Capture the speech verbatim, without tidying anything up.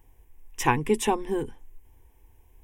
Tanketomhed.